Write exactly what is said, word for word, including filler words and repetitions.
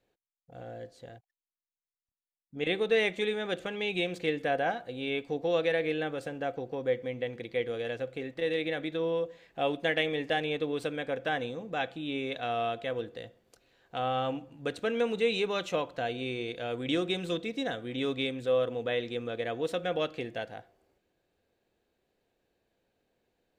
अच्छा। मेरे को तो एक्चुअली मैं बचपन में ही गेम्स खेलता था, ये खो खो वगैरह खेलना पसंद था, खो खो बैडमिंटन क्रिकेट वगैरह सब खेलते थे, लेकिन अभी तो अ, उतना टाइम मिलता नहीं है तो वो सब मैं करता नहीं हूँ। बाकी ये अ, क्या बोलते हैं, अ, बचपन में मुझे ये बहुत शौक था, ये अ, वीडियो गेम्स होती थी ना, वीडियो गेम्स और मोबाइल गेम वगैरह वो सब मैं बहुत खेलता था।